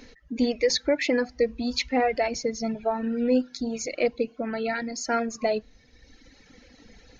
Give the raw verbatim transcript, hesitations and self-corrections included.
The description of the beach paradises in Valmiki's epic Ramayana sounds like